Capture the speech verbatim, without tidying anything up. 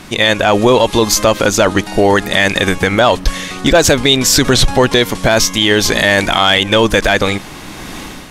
and I will upload stuff as I record and edit them out. You guys have been super supportive for past years, and I know that I don't